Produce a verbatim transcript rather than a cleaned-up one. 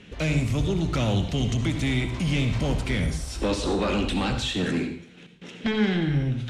Em valor local ponto pt e em podcast. Posso roubar um tomate, Sherry? Hum...